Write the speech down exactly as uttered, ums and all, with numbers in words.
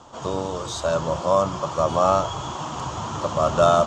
Itu saya mohon pertama kepada